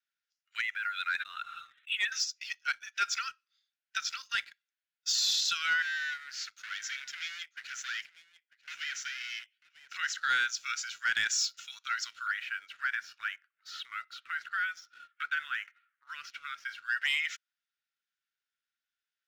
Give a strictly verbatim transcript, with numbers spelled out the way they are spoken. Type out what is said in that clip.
way better than I thought. His, he, that's not, that's not like so surprising to me because like obviously Postgres versus Redis for those operations. Redis like smokes Postgres, but then like Rust versus Ruby.